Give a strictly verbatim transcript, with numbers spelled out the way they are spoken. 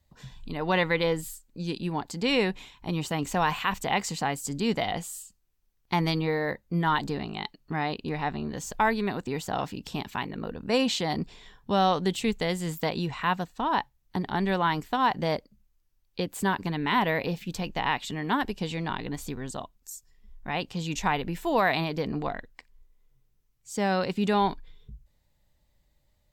you know, whatever it is you, you want to do. And you're saying, so I have to exercise to do this. And then you're not doing it, right? You're having this argument with yourself. You can't find the motivation. Well, the truth is, is that you have a thought, an underlying thought that it's not going to matter if you take the action or not, because you're not going to see results, right? Because you tried it before and it didn't work. So if you don't